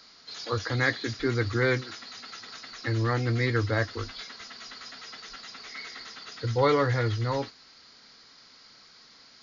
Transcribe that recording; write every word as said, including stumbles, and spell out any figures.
or connect it to the grid and run the meter backwards. The boiler has no